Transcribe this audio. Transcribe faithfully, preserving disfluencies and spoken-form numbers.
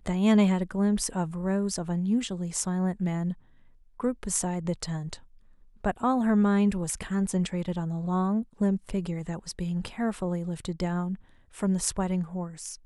Diana had a glimpse of rows of unusually silent men grouped beside the tent, but all her mind was concentrated on the long, limp figure that was being carefully lifted down from the sweating horse.